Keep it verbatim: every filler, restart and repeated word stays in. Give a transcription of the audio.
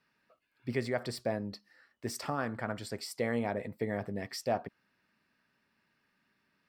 because you have to spend this time kind of just like staring at it and figuring out the next step.